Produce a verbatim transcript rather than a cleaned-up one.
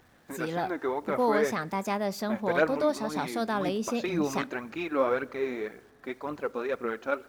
急了。不过我想大家的生活多多少少受到了一些影响。